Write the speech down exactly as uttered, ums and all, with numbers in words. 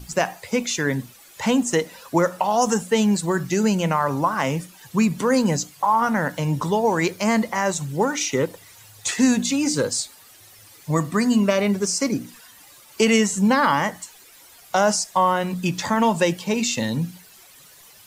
that picture and paints it where all the things we're doing in our life, we bring as honor and glory and as worship to Jesus. We're bringing that into the city. It is not us on eternal vacation